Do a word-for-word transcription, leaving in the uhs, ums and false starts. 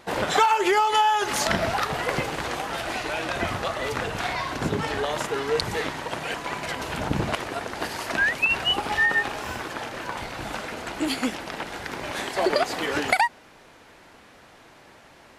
Go, humans! Uh-oh. Somebody lost their rhythm. It's always scary.